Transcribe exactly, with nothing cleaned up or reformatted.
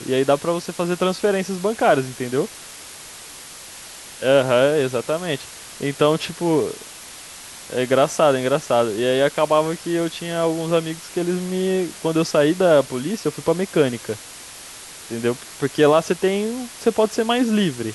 E aí dá pra você fazer transferências bancárias, entendeu? Aham, exatamente. Então, tipo, é engraçado, é engraçado. E aí acabava que eu tinha alguns amigos que eles me... Quando eu saí da polícia, eu fui pra mecânica. Entendeu? Porque lá você tem... Você pode ser mais livre.